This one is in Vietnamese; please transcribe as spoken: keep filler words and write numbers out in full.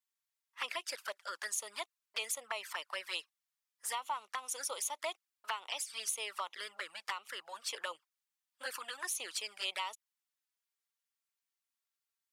Hành khách chật vật ở Tân Sơn Nhất đến sân bay phải quay về. Giá vàng tăng dữ dội sát Tết, vàng ét gi xê vọt lên bảy mươi tám phẩy bốn triệu đồng. Người phụ nữ ngất xỉu trên ghế đá